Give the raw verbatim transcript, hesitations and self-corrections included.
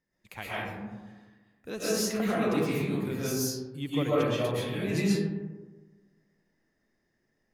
Okay. But that's, that's incredibly difficult because you've got, you've got a job to do. It is